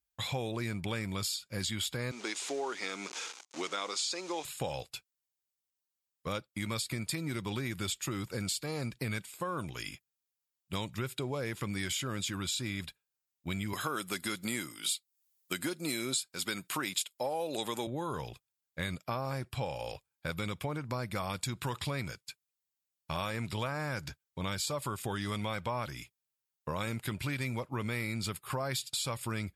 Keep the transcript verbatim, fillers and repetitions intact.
holy and blameless as you stand before him without a single fault. But you must continue to believe this truth and stand in it firmly. Don't drift away from the assurance you received when you heard the good news. The good news has been preached all over the world, and I, Paul, have been appointed by God to proclaim it. I am glad when I suffer for you in my body, for I am completing what remains of Christ's suffering